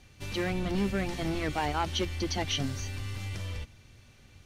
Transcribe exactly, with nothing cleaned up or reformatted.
during maneuvering and nearby object detections.